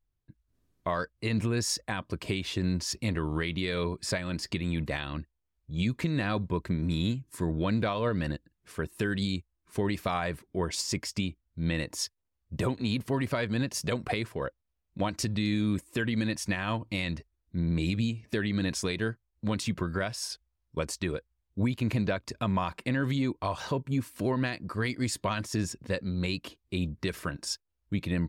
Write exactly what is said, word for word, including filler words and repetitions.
are endless applications and a radio silence getting you down, you can now book me for one dollar a minute for thirty, forty-five, or sixty minutes. Don't need forty-five minutes? Don't pay for it. Want to do thirty minutes now and maybe thirty minutes later? Once you progress, let's do it. We can conduct a mock interview. I'll help you format great responses that make a difference. We can